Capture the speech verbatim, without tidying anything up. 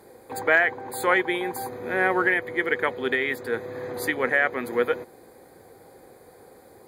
It's back. Soybeans, eh, we're going to have to give it a couple of days to see what happens with it.